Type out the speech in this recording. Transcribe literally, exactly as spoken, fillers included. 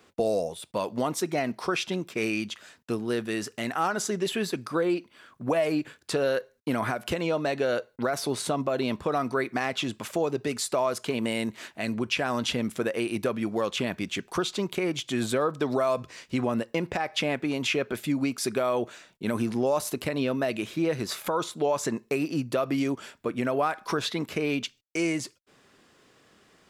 balls. But once again, Christian Cage delivers. And honestly, this was a great way to, you know, have Kenny Omega wrestle somebody and put on great matches before the big stars came in and would challenge him for the A E W World Championship. Christian Cage deserved the rub. He won the Impact Championship a few weeks ago. You know, he lost to Kenny Omega here, his first loss in A E W. But you know what? Christian Cage is